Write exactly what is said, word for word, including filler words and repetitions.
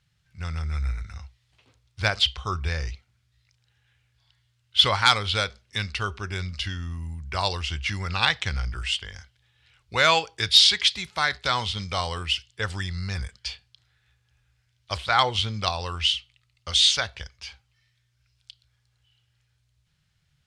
No, no, no, no, no, no. That's per day. So how does that interpret into dollars that you and I can understand? Well, it's sixty-five thousand dollars every minute, one thousand dollars a second.